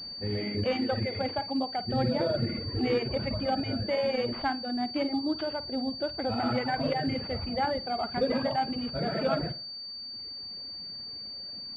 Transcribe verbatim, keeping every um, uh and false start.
en lo que fue esta convocatoria. Eh, efectivamente, Sandoná tiene muchos atributos, pero también había necesidad de trabajar desde la administración